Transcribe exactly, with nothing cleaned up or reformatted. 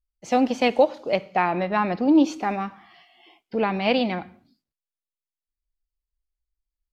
see ongi see koht, et me peame tunnistama, tuleme erineva